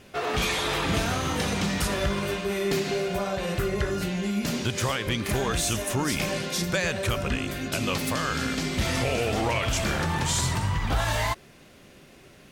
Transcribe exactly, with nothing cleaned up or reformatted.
The driving force of Free, Bad Company, and The Firm. Paul Rogers.